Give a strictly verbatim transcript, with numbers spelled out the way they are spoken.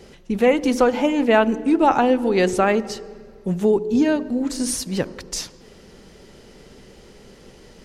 Die Welt, die soll hell werden, überall, wo ihr seid und wo ihr Gutes wirkt.